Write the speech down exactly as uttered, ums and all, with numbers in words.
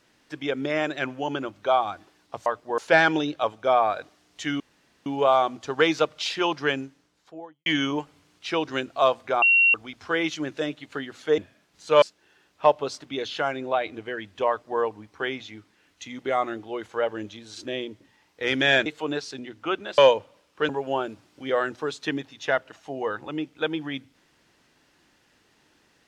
to be a man and woman of God, of our family of God, to to, um, to raise up children for you, children of God. We praise you and thank you for your faith. So help us to be a shining light in a very dark world. We praise you. To you be honor and glory forever in Jesus' name. Amen. Faithfulness and your goodness. Oh, number one, we are in First Timothy chapter four. Let me let me read